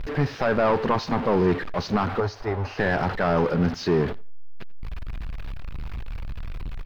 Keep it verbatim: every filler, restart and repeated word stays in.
pethau fel dros Nadolig os nag oes dim lle ar gael yn y tŷ.